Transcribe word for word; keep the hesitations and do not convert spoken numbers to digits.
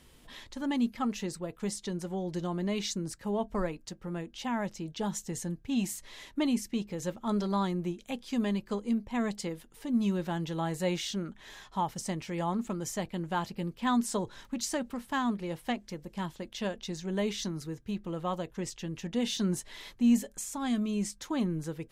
To the many countries where Christians of all denominations cooperate to promote charity, justice and peace, many speakers have underlined the ecumenical imperative for new evangelization. Half a century on from the Second Vatican Council, which so profoundly affected the Catholic Church's relations with people of other Christian traditions, these Siamese twins of